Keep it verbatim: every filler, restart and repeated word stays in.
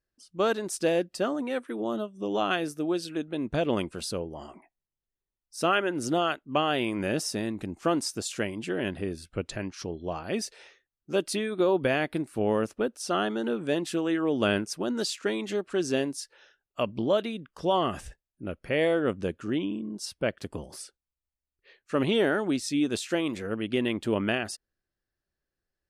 but instead telling everyone of the lies the wizard had been peddling for so long. Simon's not buying this and confronts the stranger and his potential lies. The two go back and forth, but Simon eventually relents when the stranger presents a bloodied cloth and a pair of the green spectacles. From here, we see the stranger beginning to amass